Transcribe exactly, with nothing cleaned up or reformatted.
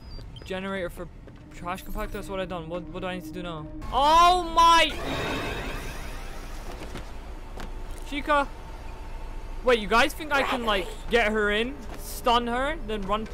Generator for trash compactor. That's what I've done. What, what do I need to do now? Oh my! Chica! Wait, you guys think I can like get her in, stun her, then run